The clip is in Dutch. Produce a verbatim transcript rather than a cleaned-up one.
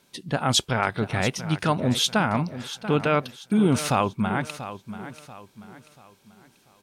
De aansprakelijkheid die kan ontstaan doordat u een fout maakt